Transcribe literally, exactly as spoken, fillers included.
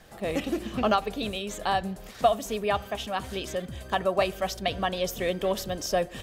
code on our bikinis, um, but obviously we are professional athletes, and kind of a way for us to make money is through endorsements. So